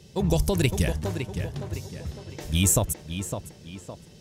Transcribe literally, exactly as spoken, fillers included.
Og godt å drikke. Vi satt, vi satt, vi satt.